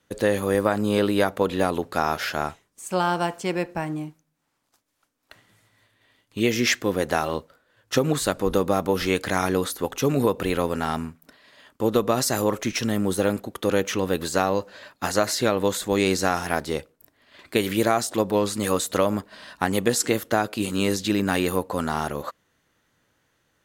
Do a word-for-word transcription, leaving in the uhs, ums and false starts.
svätého Evanjelia podľa Lukáša. Sláva tebe, Pane. Ježiš povedal: čomu sa podobá Božie kráľovstvo, k čomu ho prirovnám? Podobá sa horčičnému zrnku, ktoré človek vzal a zasial vo svojej záhrade. Keď vyrástlo, bol z neho strom a nebeské vtáky hniezdili na jeho konároch.